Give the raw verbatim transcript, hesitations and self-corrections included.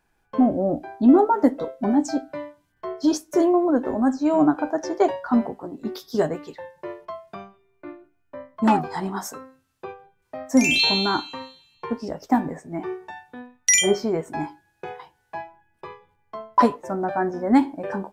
もう今までと同じ、実質今までと同じような形で韓国に行き来ができるようになります。ついにこんな時が来たんですね。嬉しいですね。はい、はい、そんな感じでね、韓